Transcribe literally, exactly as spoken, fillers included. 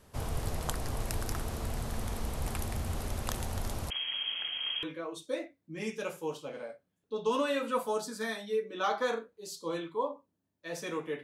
का उस पे मेरी तरफ फोर्स लग रहा है, तो दोनों ये जो फोर्सेस हैं ये मिलाकर इस कॉइल को ऐसे रोटेट